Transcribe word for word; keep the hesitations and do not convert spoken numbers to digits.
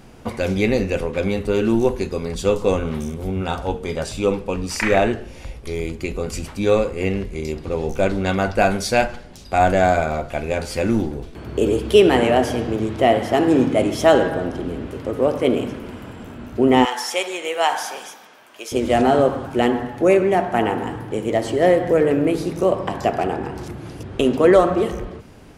También el derrocamiento de Lugo, que comenzó con una operación policial eh, que consistió en eh, provocar una matanza para cargarse a Lugo. El esquema de bases militares ha militarizado el continente, porque vos tenés una serie de bases que es el llamado Plan Puebla-Panamá, desde la ciudad de Puebla en México hasta Panamá. En Colombia